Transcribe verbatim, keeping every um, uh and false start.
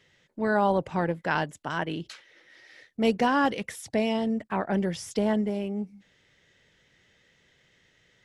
We're all a part of God's body. May God expand our understanding